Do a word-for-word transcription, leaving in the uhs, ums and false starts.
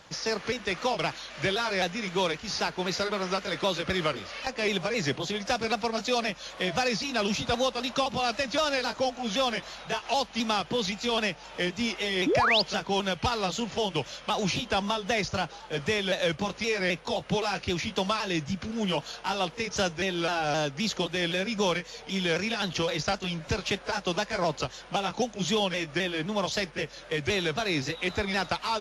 serpente e cobra dell'area di rigore. Chissà come sarebbero andate le cose per il Varese. Anche il Varese, possibilità per la formazione eh, varesina, l'uscita vuota di Coppola, attenzione, la conclusione da ottima posizione eh, di eh, Carrozza con palla sul fondo, ma uscita maldestra eh, del eh, portiere Coppola, che è uscito male di pugno all'altezza del uh, disco del rigore. Il rilancio è stato intercettato da Carrozza, ma la conclusione del numero sette eh, del Varese è terminata al